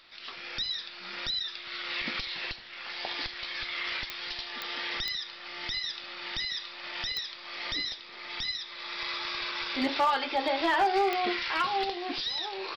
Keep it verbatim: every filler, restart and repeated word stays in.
Är det farligt eller? Au! Au!